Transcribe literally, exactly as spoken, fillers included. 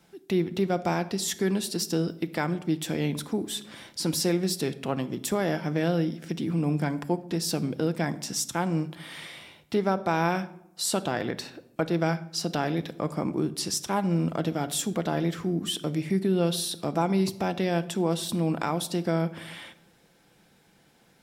Det, det var bare det skønneste sted, et gammelt victoriansk hus, som selveste dronning Victoria har været i, fordi hun nogle gange brugte det som adgang til stranden. Det var bare så dejligt, og det var så dejligt at komme ud til stranden, og det var et super dejligt hus, og vi hyggede os, og var mest bare der, tog også nogle afstikkere.